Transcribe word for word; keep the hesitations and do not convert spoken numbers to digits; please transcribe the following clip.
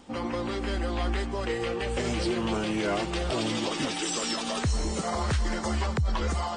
Maria.